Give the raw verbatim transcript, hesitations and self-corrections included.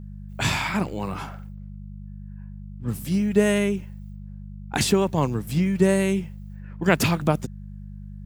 I don't want to. Review day. I show up on review day. We're going to talk about the